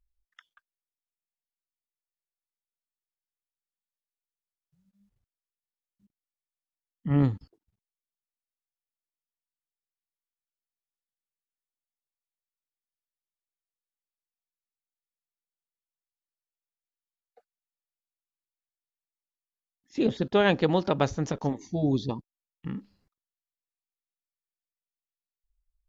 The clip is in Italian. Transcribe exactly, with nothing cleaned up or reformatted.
Mm. Sì, è un settore anche molto abbastanza confuso. Mm.